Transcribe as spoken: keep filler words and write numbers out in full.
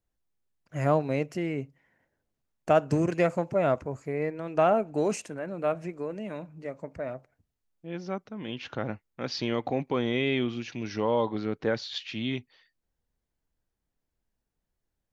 realmente tá duro de acompanhar, porque não dá gosto, né? Não dá vigor nenhum de acompanhar. Exatamente, cara. Assim, eu acompanhei os últimos jogos, eu até assisti.